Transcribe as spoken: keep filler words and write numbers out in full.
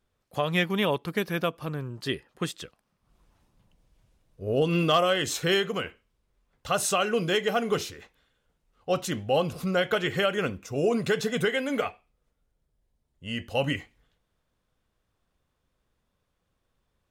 광해군이 어떻게 대답하는지 보시죠. 온 나라의 세금을 다 쌀로 내게 하는 것이 어찌 먼 훗날까지 헤아리는 좋은 계책이 되겠는가? 이 법이